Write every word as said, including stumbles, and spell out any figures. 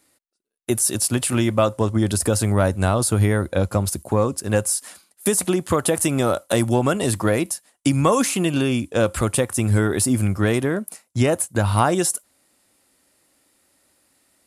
it's it's literally about what we are discussing right now. So here uh, comes the quote, and that's: physically protecting a, a woman is great. Emotionally uh, protecting her is even greater. Yet the highest